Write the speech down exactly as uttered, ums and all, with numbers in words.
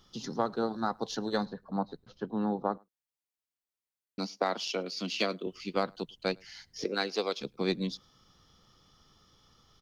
zwrócić uwagę na potrzebujących pomocy, szczególną uwagę na starsze, sąsiadów i warto tutaj sygnalizować odpowiednim